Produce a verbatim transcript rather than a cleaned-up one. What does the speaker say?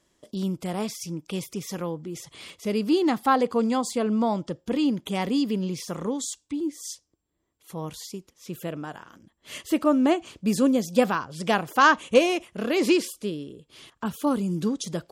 interessi in chestis robis, se rivina fa le cognossi al mont prin che arrivin lis ruspis, forsit si fermaran. Second me bisogna schiavà, sgarfà e resisti. A for induc da